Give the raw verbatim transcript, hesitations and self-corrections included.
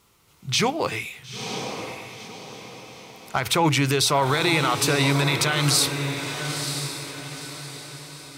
joy. I've told you this already, and I'll tell you many times